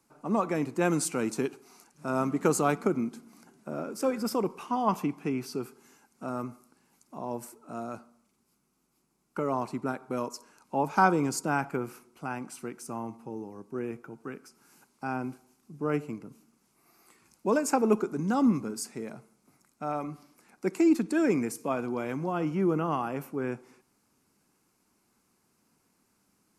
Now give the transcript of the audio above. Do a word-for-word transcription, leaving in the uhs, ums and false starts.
I'm not going to demonstrate it um, because I couldn't. Uh, so it's a sort of party piece of, um, of uh, karate black belts, of having a stack of planks, for example, or a brick or bricks, and breaking them. Well, let's have a look at the numbers here. Um, the key to doing this, by the way, and why you and I, if we're